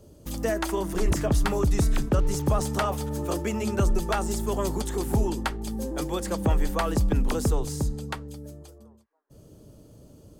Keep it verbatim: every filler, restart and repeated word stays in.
Tijd voor vriendschapsmodus, dat is pas straf. Verbinding, dat is de basis voor een goed gevoel. Een boodschap van Vivalis punt Brussels.